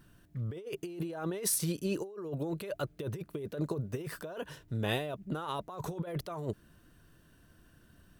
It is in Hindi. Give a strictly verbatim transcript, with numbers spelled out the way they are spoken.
बे एरिया में सी ई ओ लोगों के अत्यधिक वेतन को देखकर मैं अपना आपा खो बैठता हूँ।